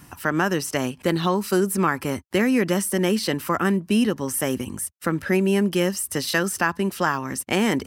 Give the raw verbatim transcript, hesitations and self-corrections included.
for Mother's Day, then Whole Foods Market. They're your destination for unbeatable savings, from premium gifts to show-stopping flowers and